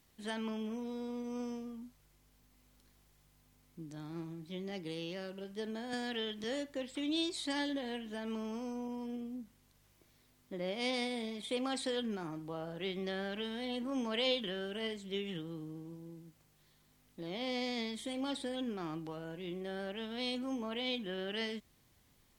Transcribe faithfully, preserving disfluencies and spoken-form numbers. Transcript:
amours. Dans une agréable demeure de que s'unissent leurs amours. Laissez-moi seulement boire une heure et vous mourrez le reste du jour. Laissez-moi seulement boire une heure et vous mourrez le reste.